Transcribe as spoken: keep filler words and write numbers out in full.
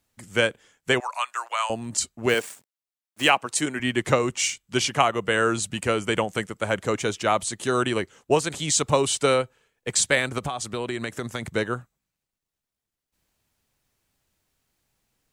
that they were underwhelmed with the opportunity to coach the Chicago Bears because they don't think that the head coach has job security? Like, wasn't he supposed to expand the possibility and make them think bigger?